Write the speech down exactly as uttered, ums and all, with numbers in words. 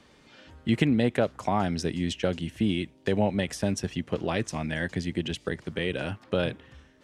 You can make up climbs that use juggy feet. They won't make sense if you put lights on there because you could just break the beta, but